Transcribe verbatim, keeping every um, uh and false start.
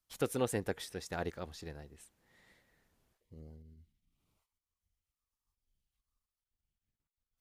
一つの選択肢としてありかもしれないです。うん。